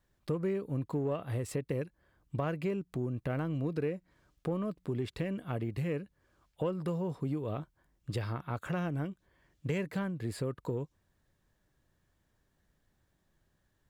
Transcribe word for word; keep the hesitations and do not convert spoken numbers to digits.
ᱛᱚᱵᱮ ᱩᱱᱠᱩᱣᱟᱜ ᱦᱮᱡᱥᱮᱴᱮᱨ ᱵᱟᱨᱜᱮᱞ ᱯᱩᱱ ᱴᱟᱲᱟᱝ ᱢᱩᱫᱽᱨᱮ ᱯᱚᱱᱚᱛ ᱯᱩᱞᱤᱥ ᱴᱷᱮᱱ ᱟᱹᱰᱤ ᱰᱷᱮᱨ ᱚᱞᱫᱚᱦᱚ ᱦᱩᱭᱩᱜᱼᱟ, ᱡᱟᱦᱟᱸ ᱟᱠᱷᱲᱟ ᱟᱱᱟᱜ ᱰᱷᱮᱨᱜᱟᱱ ᱨᱤᱥᱳᱨᱴ ᱠᱚ